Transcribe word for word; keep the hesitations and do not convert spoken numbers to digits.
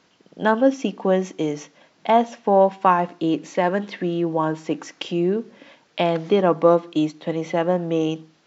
Number sequence is S four five eight seven three one six Q and date of birth is twenty seven May